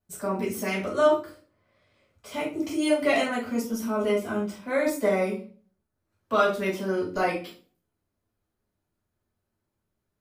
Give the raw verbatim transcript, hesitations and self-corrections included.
it's going to be the same. But look, technically I'm getting my Christmas holidays on Thursday, but I'll have to wait till like